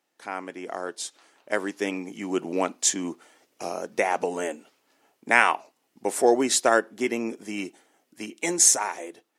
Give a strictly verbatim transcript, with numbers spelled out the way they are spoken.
comedy, arts, everything you would want to uh, dabble in. Now, before we start getting the the inside